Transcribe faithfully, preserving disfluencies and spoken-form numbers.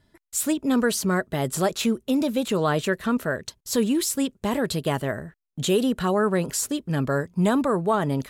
Sleep Number Smart Beds let you individualize your comfort so you sleep better together. J D Power ranks Sleep Number number one in